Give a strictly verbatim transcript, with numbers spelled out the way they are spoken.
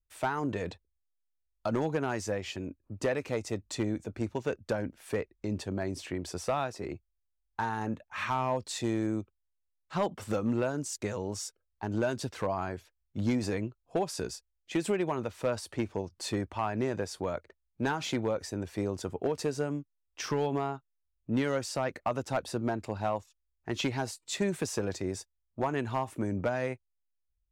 founded an organization dedicated to the people that don't fit into mainstream society and how to help them learn skills and learn to thrive using horses. She was really one of the first people to pioneer this work. Now she works in the fields of autism, trauma, neuropsych, other types of mental health, and she has two facilities, one in Half Moon Bay